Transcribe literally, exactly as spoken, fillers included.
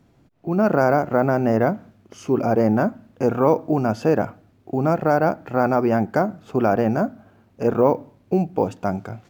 Una rara rana nera sull'arena errò una sera. Una rara rana bianca sull'arena errò un po' stanca.